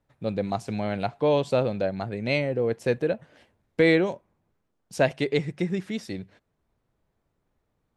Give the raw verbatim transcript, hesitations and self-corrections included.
donde más se mueven las cosas, donde hay más dinero, etcétera. Pero, ¿sabes qué? Es que es difícil.